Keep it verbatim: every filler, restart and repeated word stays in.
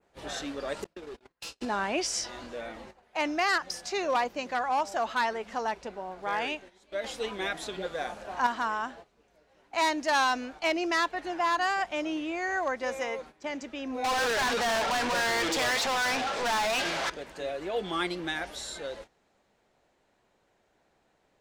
to see what I can do with you. Nice. And, um, and maps, too, I think, are also highly collectible, right? Especially maps of Nevada. Uh-huh. And um, any map of Nevada, any year, or does it tend to be more from the Windward territory? Right. But uh, the old mining maps, uh,